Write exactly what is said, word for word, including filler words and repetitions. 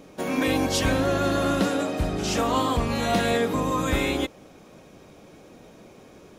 Mình chứa cho ngày vui.